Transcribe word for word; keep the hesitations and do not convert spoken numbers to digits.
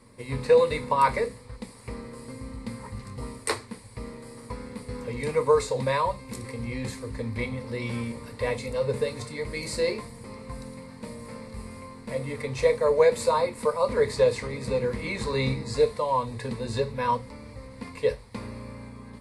a utility pocket, a universal mount you can use for conveniently attaching other things to your P C, and you can check our website for other accessories that are easily zipped on to the zip mount kit.